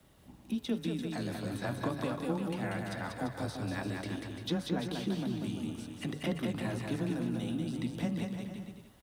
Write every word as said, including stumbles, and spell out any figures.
Each of these elephants have got their own character or personality, just like human beings, and Edwin has given them names depending